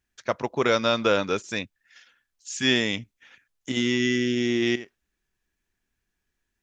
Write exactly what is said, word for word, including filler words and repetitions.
Ficar procurando andando, assim. Sim. E